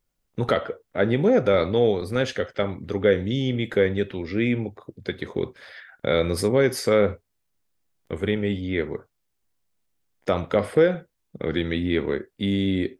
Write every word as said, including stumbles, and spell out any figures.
Ну как, аниме, да, но знаешь, как там другая мимика, нет ужимок, вот этих вот. Э, называется «Время Евы». Там кафе «Время Евы», и